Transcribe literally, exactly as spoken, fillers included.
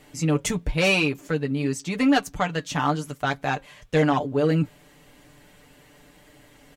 you know, to pay for the news. Do you think that's part of the challenge, is the fact that they're not willing